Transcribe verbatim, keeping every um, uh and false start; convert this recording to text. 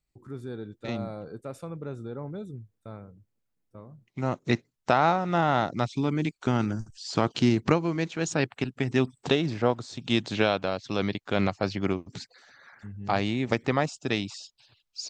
O Cruzeiro, ele Sim. tá, ele tá só no Brasileirão mesmo? Tá, tá lá? Não, ele tá na, na Sul-Americana, só que provavelmente vai sair, porque ele perdeu três jogos seguidos já da Sul-Americana na fase de grupos. Uhum. Aí vai ter mais três.